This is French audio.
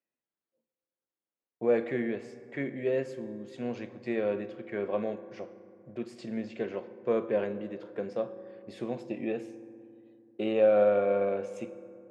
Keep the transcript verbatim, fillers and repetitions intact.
Ouais, que US, que US ou sinon j'écoutais, heu, des trucs, heu, vraiment genre d'autres styles musicaux, genre pop, R&B, des trucs comme ça et souvent c'était US et heu, c'est